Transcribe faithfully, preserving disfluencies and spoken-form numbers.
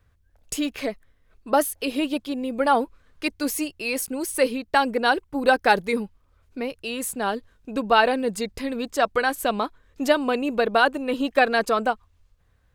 ਠੀਕ ਹੈ, ਬੱਸ ਇਹ ਯਕੀਨੀ ਬਣਾਓ ਕੀ ਤੁਸੀਂ ਇਸ ਨੂੰ ਸਹੀ ਢੰਗ ਨਾਲ ਪੂਰਾ ਕਰਦੇ ਹੋ। ਮੈਂ ਇਸ ਨਾਲ ਦੁਬਾਰਾ ਨਜਿੱਠਣ ਵਿੱਚ ਆਪਣਾ ਸਮਾਂ ਜਾਂ ਮਨੀ ਬਰਬਾਦ ਨਹੀਂ ਕਰਨਾ ਚਾਹੁੰਦਾ।